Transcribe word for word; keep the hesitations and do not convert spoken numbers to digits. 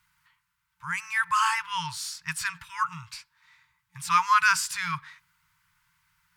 Bring your Bibles. It's important. And so I want us to